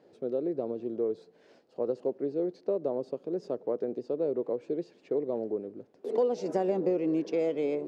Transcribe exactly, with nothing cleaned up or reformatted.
მედალი დამაჯილდოეს სხვადასხვა პრიზებით და დამასახელეს საკვატენტისა და ევროკავშირის რჩეულ გამოგონებლად. სკოლაში ძალიან ბევრი ნიჭიერი